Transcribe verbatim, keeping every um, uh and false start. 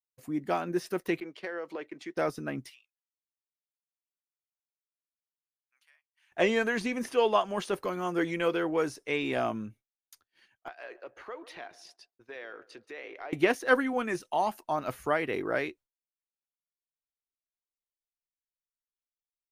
if we had gotten this stuff taken care of like in two thousand nineteen. And, you know, there's even still a lot more stuff going on there. You know, there was a um, a, a protest there today. I guess everyone is off on a Friday, right?